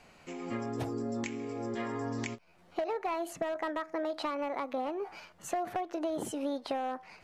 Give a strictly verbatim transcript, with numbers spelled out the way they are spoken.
Hello guys, welcome back to my channel again. So for today's video,